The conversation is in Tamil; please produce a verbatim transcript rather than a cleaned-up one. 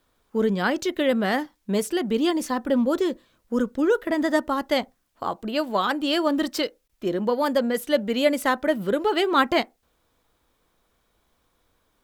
ஒரு ஞாயிற்றுக்கிழமை மெஸ்ல பிரியாணி சாப்பிடும்போது ஒரு புழு கிடந்தத பார்த்தேன், அப்படியே வாந்தியே வந்துருச்சு. திரும்பவும் அந்த மெஸ்ல பிரியாணி சாப்பிட விரும்பவே மாட்டேன்.